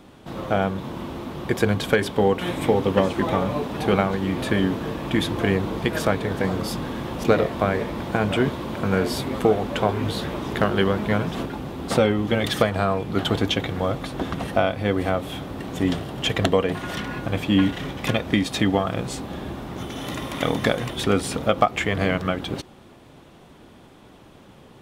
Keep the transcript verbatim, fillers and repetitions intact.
Um, it's an interface board for the Raspberry Pi to allow you to do some pretty exciting things. It's led up by Andrew, and there's four Toms currently working on it. So we're going to explain how the Twitter chicken works. Uh, here we have the chicken body, and if you connect these two wires, it will go. So there's a battery in here and motors.